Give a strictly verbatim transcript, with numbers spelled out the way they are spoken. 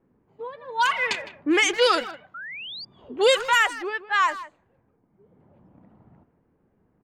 Go in the water. Man, dude. Do it fast. Do it fast.